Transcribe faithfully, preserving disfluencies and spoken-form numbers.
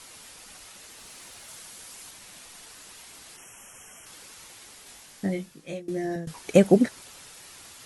Em em cũng